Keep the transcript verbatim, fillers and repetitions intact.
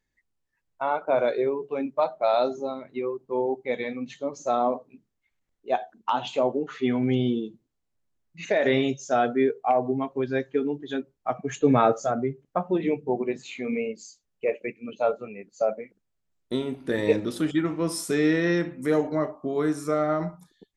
Ah, cara, eu tô indo pra casa e eu tô querendo descansar e a- assistir algum filme diferente, sabe? Alguma coisa que eu não esteja acostumado, sabe? Pra fugir um pouco desses filmes que é feito nos Estados Unidos, sabe? Entendo. Eu sugiro você ver alguma coisa.